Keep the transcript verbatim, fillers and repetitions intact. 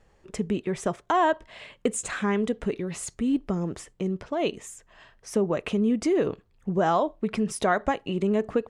to beat yourself up, it's time to put your speed bumps in place. So what can you do? Well, we can start by eating a quick